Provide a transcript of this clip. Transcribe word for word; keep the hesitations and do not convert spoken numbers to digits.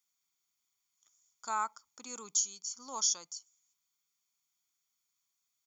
как приручить лошадь